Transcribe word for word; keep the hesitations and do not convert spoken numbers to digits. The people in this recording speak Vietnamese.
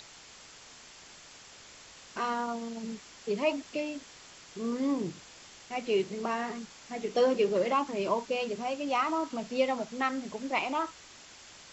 À, chị thấy cái ừm, hai triệu ba, hai triệu tư, hai triệu rưỡi đó thì ok, chị thấy cái giá đó mà chia ra một năm thì cũng rẻ đó.